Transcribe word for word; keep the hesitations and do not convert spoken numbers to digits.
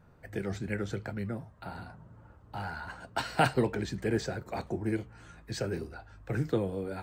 meter los dineros del camino a, a, a lo que les interesa, a cubrir esa deuda. Por cierto,